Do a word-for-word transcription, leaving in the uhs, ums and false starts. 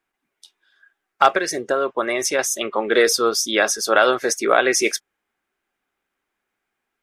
Ha presentado ponencias en congresos y asesorado en festivales y exposiciones.